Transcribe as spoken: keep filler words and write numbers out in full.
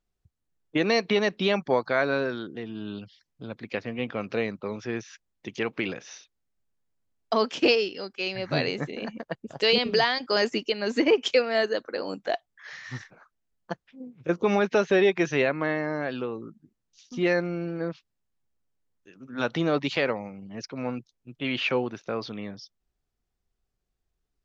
Tiene, tiene tiempo acá el- el- la aplicación que encontré, entonces te quiero pilas. Ok, ok, me parece. Estoy en blanco, así que no sé qué me vas a preguntar. Es como esta serie que se llama Los cien Latinos Dijeron. Es como un, un T V show de Estados Unidos.